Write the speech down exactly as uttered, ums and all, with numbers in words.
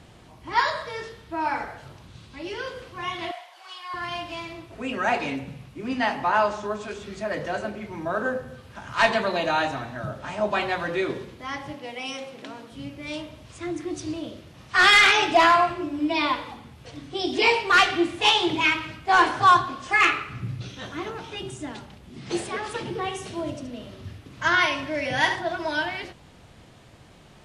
Health is first. Are you a friend of Queen Reagan? Queen Reagan? You mean that vile sorceress who's had a dozen people murdered? I've never laid eyes on her. I hope I never do. That's a good answer, don't you think? Sounds good to me. I don't know. He just might be saying that so I fall off the track. I don't think so. He sounds like a nice boy to me. I agree. Let's let him water his